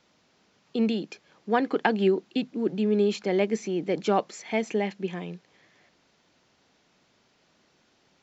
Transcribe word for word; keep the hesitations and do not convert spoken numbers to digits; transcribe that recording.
Indeed, one could argue it would diminish the legacy that Jobs has left behind.